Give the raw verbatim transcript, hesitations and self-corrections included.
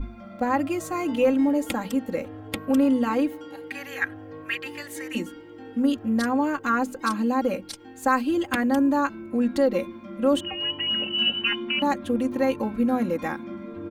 ᱵᱟᱨᱜᱮᱥᱟᱭ ᱜᱮᱞ ᱢᱚᱬᱮ ᱥᱟᱹᱦᱤᱛ ᱨᱮ ᱩᱱᱤ ᱞᱟᱭᱤᱯᱷ ᱳᱠᱮ ᱨᱮᱭᱟᱜ ᱢᱮᱰᱤᱠᱮᱞ ᱥᱤᱨᱤᱡᱽ ᱢᱤᱫ ᱱᱟᱣᱟ ᱟᱸᱥ ᱟᱦᱞᱟ ᱨᱮ ᱥᱟᱦᱤᱞ ᱟᱱᱚᱱᱫᱚ ᱟᱜ ᱩᱞᱴᱟᱹ ᱨᱮ ᱨᱳᱥᱱᱟ ᱟᱜ ᱪᱩᱨᱤᱛ ᱨᱮᱭ ᱚᱵᱷᱤᱱᱚᱭ ᱞᱮᱫᱟ ᱾